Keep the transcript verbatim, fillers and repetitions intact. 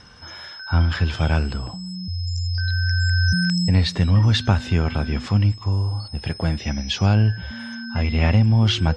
Ángel Faraldo. En este nuevo espacio radiofónico de frecuencia mensual airearemos